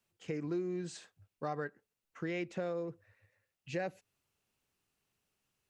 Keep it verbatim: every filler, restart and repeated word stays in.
K. Luz, Robert Prieto, Jeff